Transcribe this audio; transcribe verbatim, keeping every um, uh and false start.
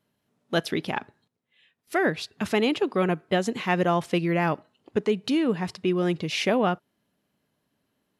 Let's recap. First, a financial grown-up doesn't have it all figured out, but they do have to be willing to show up,